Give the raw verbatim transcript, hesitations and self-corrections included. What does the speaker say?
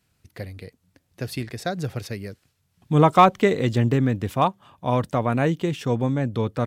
करेंगे। तफसील के साथ जफर सैयद। मुलाकात के एजेंडे में दिफा और तवानाई के शोबों में दो तरफा